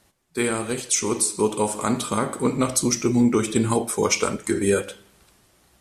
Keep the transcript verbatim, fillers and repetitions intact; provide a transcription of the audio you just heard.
Der Rechtsschutz wird auf Antrag und nach Zustimmung durch den Hauptvorstand gewährt.